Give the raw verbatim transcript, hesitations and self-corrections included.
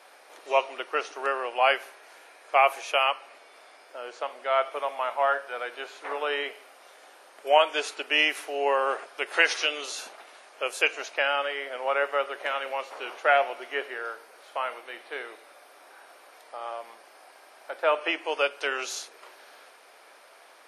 Welcome to Crystal River of Life Coffee Shop. Uh, there's something God put on my heart that I just really want this to be for the Christians of Citrus County, and whatever other county wants to travel to get here. It's fine with me too. Um, I tell people that there's